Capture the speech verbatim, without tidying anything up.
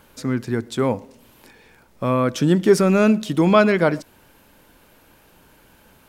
말씀을 드렸죠. 어, 주님께서는 기도만을 가르치